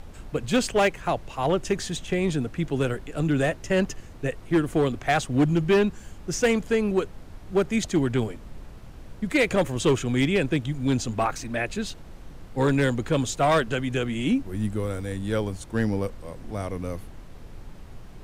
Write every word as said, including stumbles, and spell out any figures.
But just like how politics has changed and the people that are under that tent that heretofore in the past wouldn't have been, the same thing with what these two are doing. You can't come from social media and think you can win some boxing matches or in there and become a star at W W E. Well, you go down there and yell and scream loud enough.